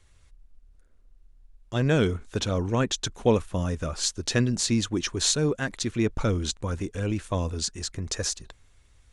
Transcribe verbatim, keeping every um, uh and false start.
I know that our right to qualify thus the tendencies which were so actively opposed by the early fathers is contested.